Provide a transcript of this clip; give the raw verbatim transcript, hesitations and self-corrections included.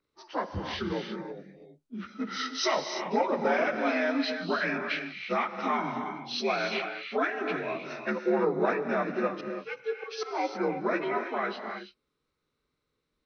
Stop this shit up, So, go to badlands ranch dot com slash Frangela and order right now to get up to fifty percent off your regular price.